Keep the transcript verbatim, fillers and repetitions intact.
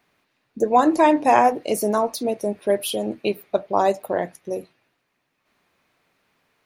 The one-time pad is an ultimate encryption if applied correctly.